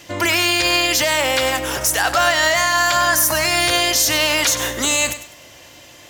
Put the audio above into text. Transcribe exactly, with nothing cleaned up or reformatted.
Ближе, с тобой я слышишь, никто